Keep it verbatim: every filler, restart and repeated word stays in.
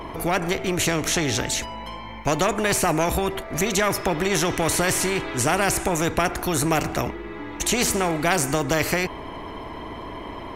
dokładnie im się przyjrzeć. Podobny samochód widział w pobliżu posesji zaraz po wypadku z Martą. Wcisnął gaz do dechy,